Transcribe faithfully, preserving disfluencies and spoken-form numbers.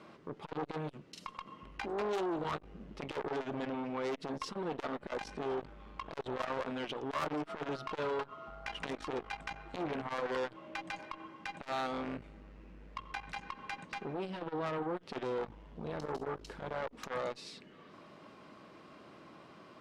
Republicans really want to get rid of the minimum wage, and some of the Democrats do as well, and there's a lobby for this bill, which makes it even harder. Um, so we have a lot of work to do. We have our work cut out for us.